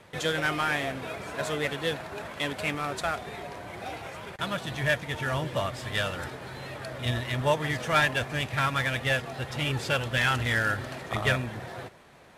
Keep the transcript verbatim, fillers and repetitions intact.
Children our mind, and that's what we had to do, and we came out on top. How much did you have to get your own thoughts together? And, and what were you trying to think, how am I going to get the team settled down here and get them